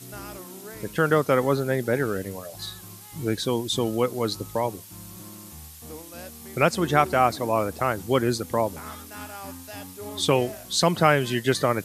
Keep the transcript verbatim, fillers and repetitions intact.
It turned out that it wasn't any better anywhere else. Like, so, so what was the problem? And that's what you have to ask a lot of the times. What is the problem? So sometimes you're just on a